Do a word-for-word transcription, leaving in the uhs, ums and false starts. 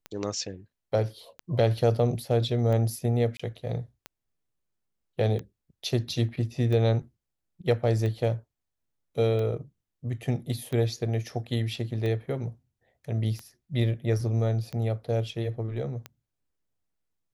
Ya nasıl yani? Belki belki adam sadece mühendisliğini yapacak yani. Yani ChatGPT denen yapay zeka e, bütün iş süreçlerini çok iyi bir şekilde yapıyor mu? Yani bir, bir yazılım mühendisinin yaptığı her şeyi yapabiliyor mu?